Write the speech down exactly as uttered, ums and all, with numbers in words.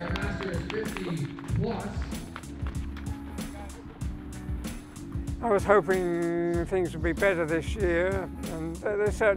Masters fifty plus. I was hoping things would be better this year, and they're certainly